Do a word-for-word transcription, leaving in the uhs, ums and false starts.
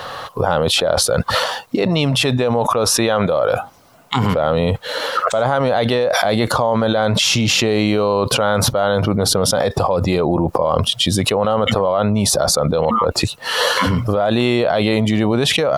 و همه چی هستن. یه نیمچه دموکراسی هم داره. فهمی؟ برای همین اگه اگه کاملا شیشه‌ای و ترانسپرنت بود مثل مثلا اتحادیه اروپا همچین چیزی که اونم اتفاقا نیست اصلا دموکراتیک، ولی اگه اینجوری بودش که